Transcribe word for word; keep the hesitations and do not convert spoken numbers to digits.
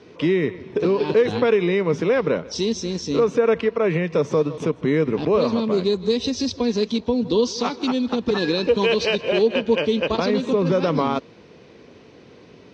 aqui, o ex-Peri Lima, se lembra? Sim, sim, sim. Trouxeram aqui pra gente a soda de seu Pedro. Rapaz, boa, rapaz. Meu amigo, deixa esses pães aqui, pão doce, só aqui mesmo em Campina Grande, pão doce de coco, porque em Passo... Lá em São José da Mata.